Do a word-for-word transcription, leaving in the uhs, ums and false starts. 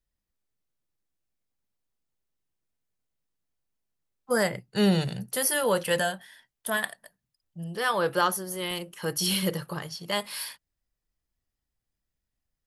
对，嗯，就是我觉得专，嗯，这样我也不知道是不是因为科技业的关系，但